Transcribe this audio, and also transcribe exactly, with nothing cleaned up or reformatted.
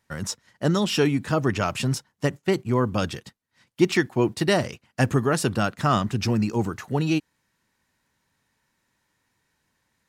Insurance, and they'll show you coverage options that fit your budget. Get your quote today at Progressive dot com to join the over twenty-eight